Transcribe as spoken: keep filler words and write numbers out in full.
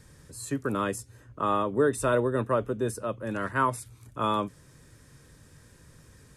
It's super nice. Uh, we're excited. We're going to probably put this up in our house. Um,